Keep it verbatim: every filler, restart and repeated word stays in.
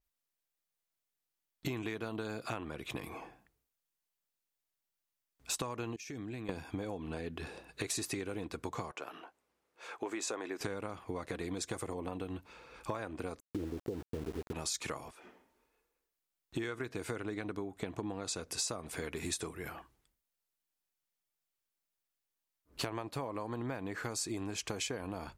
Inledande anmärkning. Staden Kymlinge med omnejd existerar inte på kartan, och vissa militära och akademiska förhållanden har ändrats enligt omständigheternas krav. I övrigt är föreliggande boken på många sätt sannfärdig historia. Kan man tala om en människas innersta kärna